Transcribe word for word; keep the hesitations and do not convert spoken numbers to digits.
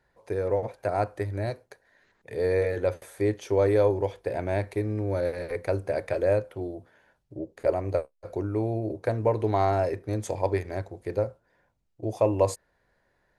رحت قعدت هناك، آه، لفيت شوية ورحت أماكن وأكلت أكلات و... والكلام ده كله، وكان برضو مع اتنين صحابي هناك وكده وخلصت.